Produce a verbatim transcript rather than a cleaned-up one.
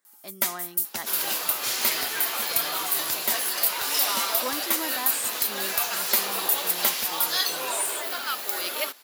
and knowing that you're going to do my best to continue playing for this